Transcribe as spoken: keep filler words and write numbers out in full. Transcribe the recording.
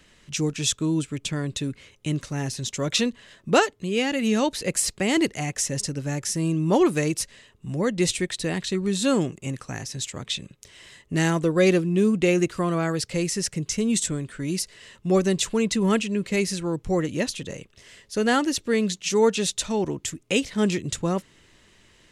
Georgia schools returned to in-class instruction, but he added he hopes expanded access to the vaccine motivates more districts to actually resume in-class instruction. Now, the rate of new daily coronavirus cases continues to increase. More than twenty-two hundred new cases were reported yesterday. So now this brings Georgia's total to eight hundred twelve.